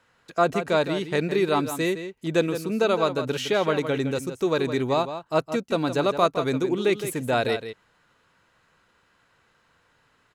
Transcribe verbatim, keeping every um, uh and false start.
ಅಧಿಕಾರಿ henry Ramsay ಇದನ್ನು ಸುಂದರವಾದ ದೃಶ್ಯಾವಳಿಗಳಿಂದ ಸುತ್ತುವರೆದಿರುವ ಅತ್ಯುತ್ತಮ ಜಲಪಾತವೆಂದು ಉಲ್ಲೇಖಿಸಿದ್ದಾರೆ.